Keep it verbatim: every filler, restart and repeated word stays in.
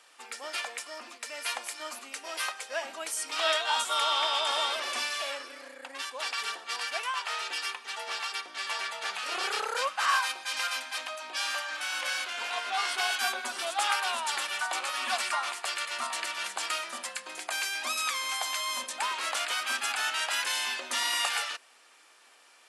Luego mil veces nos dimos, luego hicimos el amor. Qué rico es el amor. ¡Venga! ¡Rumba! Un aplauso a la venezolana, maravillosa.